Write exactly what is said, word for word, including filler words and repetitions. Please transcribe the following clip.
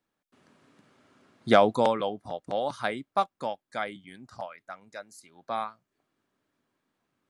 有個老婆婆喺北角繼園臺等緊小巴